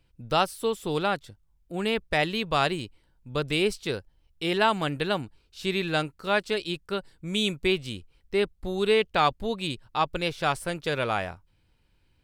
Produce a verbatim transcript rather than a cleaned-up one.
दस सौ सोलां च, उ'नें पैह्‌ली बारी बदेस च एलामंडलम, श्रीलंका च इक म्हीम भेजी ते पूरे टापू गी अपने शासन च रलाया।